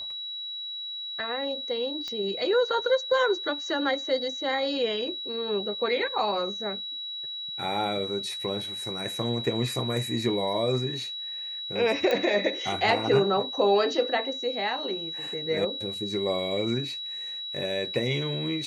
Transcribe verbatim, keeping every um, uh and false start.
Ah, entendi. E os outros planos profissionais que você disse aí, hein? Hum, tô curiosa. Ah, os outros planos profissionais são, tem uns que são mais sigilosos. É aquilo, Aham, não conte para que se realize, entendeu? são sigilosos. É, tem uns